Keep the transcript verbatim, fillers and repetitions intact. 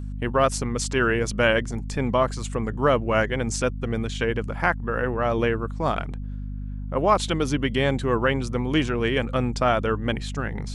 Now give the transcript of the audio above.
He brought some mysterious bags and tin boxes from the grub wagon and set them in the shade of the hackberry where I lay reclined. I watched him as he began to arrange them leisurely and untie their many strings.